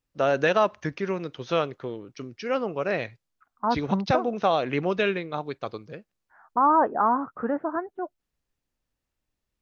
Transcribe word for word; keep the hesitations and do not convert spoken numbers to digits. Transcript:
나, 내가 듣기로는 도서관 그 좀 줄여놓은 거래. 아, 지금 확장 진짜? 공사 리모델링 하고 있다던데. 아, 아, 그래서 한쪽